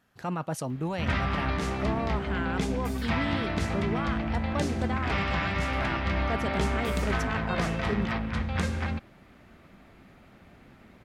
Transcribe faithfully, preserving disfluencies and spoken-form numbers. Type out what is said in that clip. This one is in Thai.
เข้ามาผสมด้วยนะครับก็หาพวกกีวีหรือว่าแอปเปิ้ลก็ได้นะคะก็จะทำให้รสชาติอร่อยขึ้น